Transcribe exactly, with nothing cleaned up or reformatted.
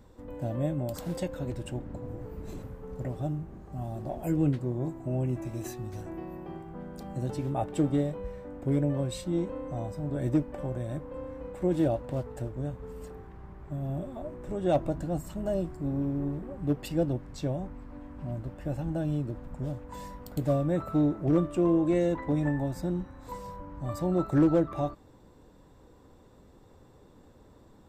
그 다음에 뭐 산책하기도 좋고 그러한 어, 넓은 그 공원이 되겠습니다. 그래서 지금 앞쪽에 보이는 것이 어, 성도 에드폴의 프로제 아파트고요. 어, 프로제 아파트가 상당히 그 높이가 높죠. 어, 높이가 상당히 높고요. 그 다음에 그 오른쪽에 보이는 것은 어, 성도 글로벌 파크